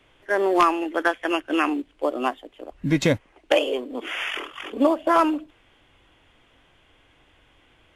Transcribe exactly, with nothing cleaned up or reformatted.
Că nu am, vă dați seama că n-am spor în așa ceva. De ce? Păi, nu o să am